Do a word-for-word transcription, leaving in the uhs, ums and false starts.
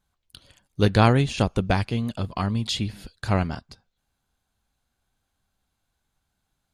Leghari shot the backing of Army Chief Karamat.